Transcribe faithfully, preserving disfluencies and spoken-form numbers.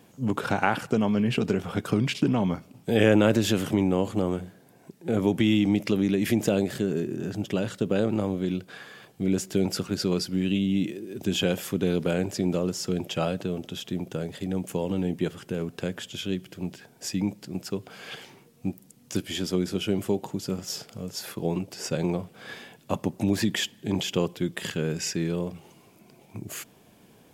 wirklich ein echter Name ist oder einfach ein Künstlername? Ja, nein, das ist einfach mein Nachname. Wobei mittlerweile, ich finde es eigentlich ein schlechter Bandname, weil, weil es tönt so ein bisschen so, als würde ich der Chef von dieser Band sein und alles so entscheiden. Und das stimmt eigentlich hin und vorne nicht. Ich bin einfach der, der Texte schreibt und singt und so. Und das bist ja sowieso schon im Fokus als, als Frontsänger. Aber die Musik entsteht wirklich sehr auf